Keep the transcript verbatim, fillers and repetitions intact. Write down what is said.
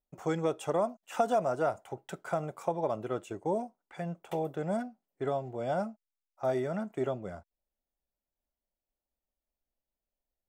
보이는 것처럼 켜자마자 독특한 커브가 만들어지고 펜토드는 이런 모양, 아이언은 또 이런 모양.